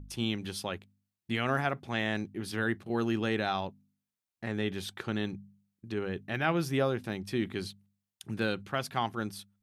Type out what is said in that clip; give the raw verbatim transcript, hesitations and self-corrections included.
team just like the owner had a plan. It was very poorly laid out, and they just couldn't do it. And that was the other thing too, because the press conference